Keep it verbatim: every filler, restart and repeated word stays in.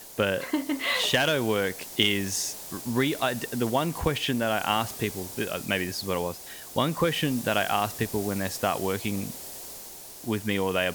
But shadow work is re. I, the one question that I ask people, maybe this is what it was. One question that I ask people when they start working with me or they